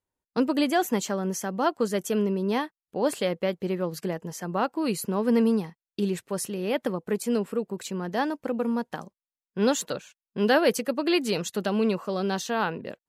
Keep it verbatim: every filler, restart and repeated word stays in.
Он поглядел сначала на собаку, затем на меня, после опять перевел взгляд на собаку и снова на меня. И лишь после этого, протянув руку к чемодану, пробормотал: "Ну что ж, давайте-ка поглядим, что там унюхала наша Амбер".